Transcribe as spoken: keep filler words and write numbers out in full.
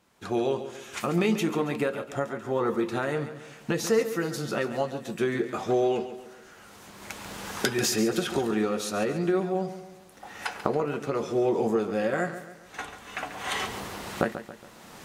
hole, and it means you're going to get a perfect hole every time. Now say for instance I wanted to do a hole, what do you see, I'll just go over to the other side and do a hole. I wanted to put a hole over there, like, like, like that.